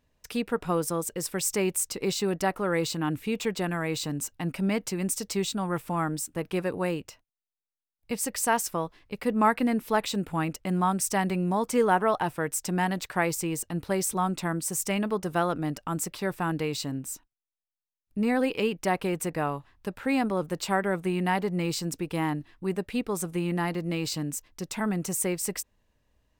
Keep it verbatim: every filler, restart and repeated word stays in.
Key proposals is for states to issue a declaration on future generations and commit to institutional reforms that give it weight. If successful, it could mark an inflection point in long-standing multilateral efforts to manage crises and place long-term sustainable development on secure foundations. Nearly eight decades ago, the preamble of the Charter of the United Nations began, "We the peoples of the United Nations, determined to save success."